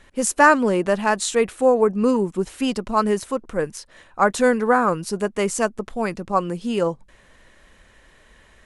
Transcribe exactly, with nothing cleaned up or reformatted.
His family that had straightforward moved with feet upon his footprints are turned round so that they set the point upon the heel.